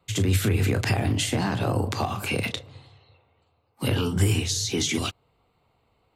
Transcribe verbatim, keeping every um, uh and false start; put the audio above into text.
To be free of your parents' shadow, Pocket. Well, this is your